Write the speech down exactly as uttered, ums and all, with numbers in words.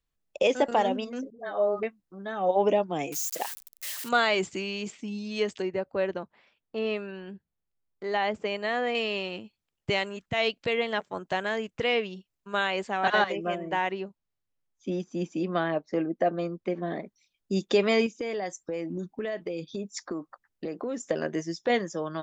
Esa para mí es Ujú. una obra una obra maestra. Mae, sí, sí, estoy de acuerdo. Em, la escena de, de Anita Ekberg en la Fontana di Trevi, mae, esa vara es Ay, mae. legendario. Sí, sí, sí, mae, absolutamente, mae. ¿Y qué me dice de las películas de Hitchcock? ¿Le gustan las de suspenso o no?